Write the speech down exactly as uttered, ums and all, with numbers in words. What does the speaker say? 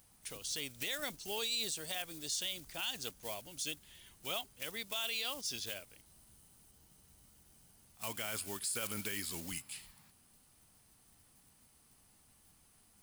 say their employees are having the same kinds of problems that, well, everybody else is having. Our guys work seven days a week.